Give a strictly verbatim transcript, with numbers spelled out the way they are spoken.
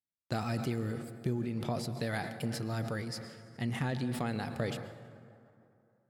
that idea of building parts of their app into libraries, and how do you find that approach?